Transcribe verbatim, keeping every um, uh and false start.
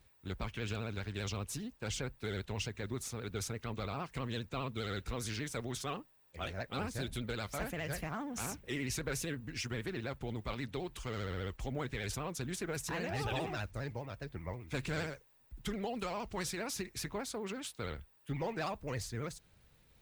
le parc régional de la Rivière-Gentille, tu achètes euh, ton chèque à dos de, de cinquante dollars. Quand vient le temps de transiger, ça vaut cent. Ouais. Hein? C'est une belle affaire. Ça fait la différence. Hein? Et Sébastien Jubainville est là pour nous parler d'autres euh, promos intéressantes. Salut Sébastien. Allez, hey, bon matin, bon matin tout le monde. Fait que, ouais. tout le monde dehors point c a, c'est, c'est quoi ça au juste? Tout le monde dehors point c a,